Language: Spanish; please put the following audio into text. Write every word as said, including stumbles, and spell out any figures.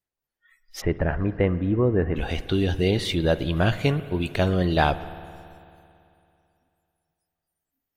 Se transmite en vivo desde los estudios de Ciudad Imagen, ubicado en la Av.